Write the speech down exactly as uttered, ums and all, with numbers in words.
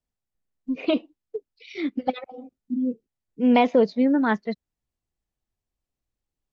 मैं मैं सोच रही हूँ मैं मास्टर